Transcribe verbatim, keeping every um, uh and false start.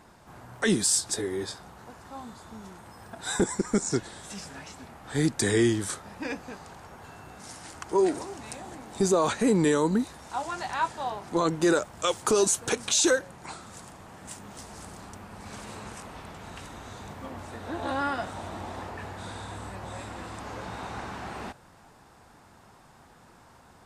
Are you serious? What's wrong, Steve? Hey, Dave. Whoa. Oh, he's all, hey, Naomi. I want an apple. Want to get an up-close picture?